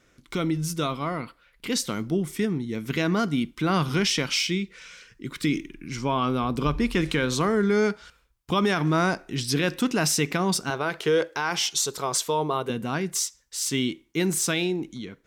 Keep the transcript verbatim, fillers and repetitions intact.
comédie d'horreur. Chris, c'est un beau film. Il y a vraiment des plans recherchés. Écoutez, je vais en, en dropper quelques-uns, là. Premièrement, je dirais toute la séquence avant que Ash se transforme en Deadites. C'est insane. Il y a